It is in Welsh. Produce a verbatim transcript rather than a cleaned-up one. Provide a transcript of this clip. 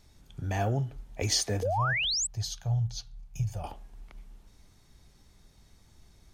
mewn eisteddfod disgownt iddo.